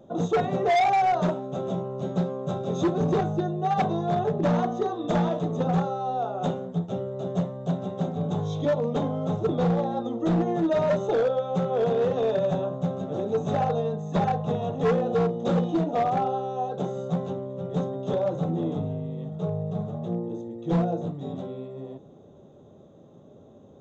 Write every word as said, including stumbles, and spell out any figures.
Straight up, she was just another notch in my guitar. She's gonna lose the man that really loves her, yeah. And in the silence I can't hear the breaking hearts. It's because of me, it's because of me.